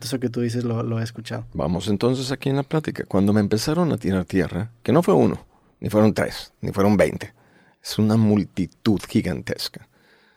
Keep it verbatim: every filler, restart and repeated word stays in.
Eso que tú dices lo, lo he escuchado. Vamos entonces aquí en la plática. Cuando me empezaron a tirar tierra, que no fue uno, ni fueron tres, ni fueron veinte. Es una multitud gigantesca.